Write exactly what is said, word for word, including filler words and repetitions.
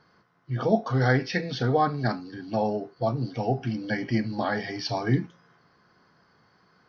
如果佢喺清水灣銀聯路搵唔到便利店買汽水